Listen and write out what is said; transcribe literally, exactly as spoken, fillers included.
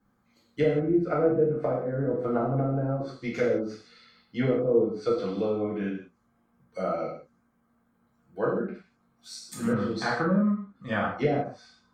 Yeah, they use unidentified aerial phenomena now because U F O is such a loaded uh, word. Mm, acronym? Yeah. Yes.